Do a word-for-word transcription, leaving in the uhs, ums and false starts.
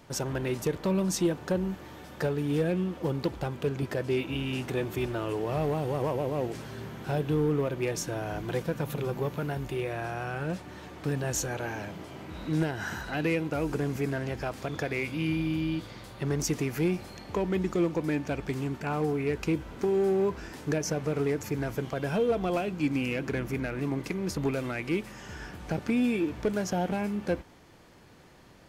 Sang manajer tolong siapkan kalian untuk tampil di K D I Grand Final. Wow, wow, wow, wow, wow. Aduh, luar biasa. Mereka cover lagu apa nanti ya? Penasaran. Nah, ada yang tahu Grand Finalnya kapan K D I M N C T V? Komen di kolom komentar, pengen tahu ya, kepo. Nggak sabar lihat Finaven, padahal lama lagi nih ya Grand Finalnya, mungkin sebulan lagi. Tapi penasaran tetap.